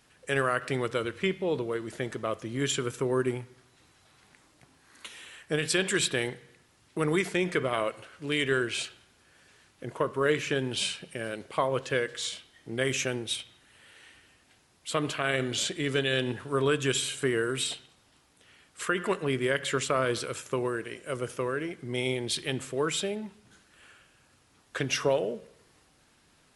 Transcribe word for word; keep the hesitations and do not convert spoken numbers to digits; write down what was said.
interacting with other people, the way we think about the use of authority. And it's interesting, when we think about leaders and corporations and politics, nations, sometimes even in religious spheres, frequently the exercise of authority, of authority means enforcing control